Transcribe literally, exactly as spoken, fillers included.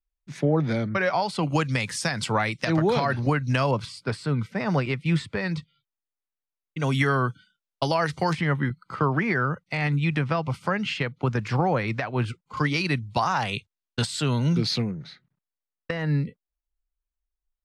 for them. But it also would make sense, right? That it Picard would. would know of the Soong family if you spend, you know, your a large portion of your career and you develop a friendship with a droid that was created by the Soong. The Soongs. Then